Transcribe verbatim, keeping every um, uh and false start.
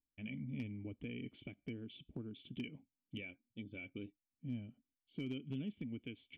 in what they expect their supporters to do. Yeah, exactly. Yeah. So the, the nice thing with this